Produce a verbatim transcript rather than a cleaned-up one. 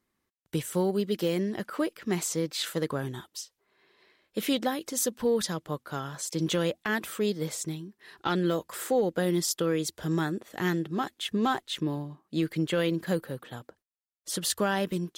Before we begin, a quick message for the grown-ups. If you'd like to support our podcast, enjoy ad-free listening, unlock four bonus stories per month, and much, much more, you can join Coco Club. Subscribe in